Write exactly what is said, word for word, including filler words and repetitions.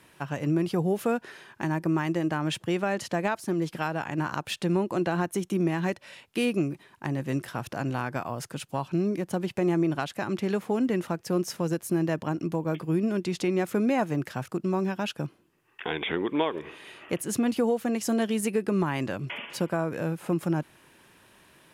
In Münchehofe, einer Gemeinde in Dahme-Spreewald, da gab es nämlich gerade eine Abstimmung und da hat sich die Mehrheit gegen eine Windkraftanlage ausgesprochen. Jetzt habe ich Benjamin Raschke am Telefon, den Fraktionsvorsitzenden der Brandenburger Grünen, und die stehen ja für mehr Windkraft. Guten Morgen, Herr Raschke. Einen schönen guten Morgen. Jetzt ist Münchehofe nicht so eine riesige Gemeinde, circa fünfhundert